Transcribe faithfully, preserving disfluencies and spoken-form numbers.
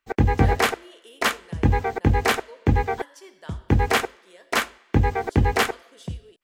اچھے دام پر کیا، مجھے بہت خوشی ہوئی۔